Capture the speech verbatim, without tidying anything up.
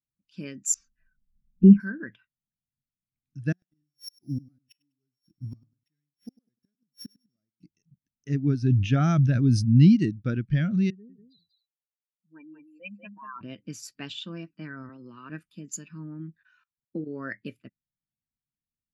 kids be heard. That it was a job that was needed, but apparently it is. When you think about it, especially if there are a lot of kids at home, or if the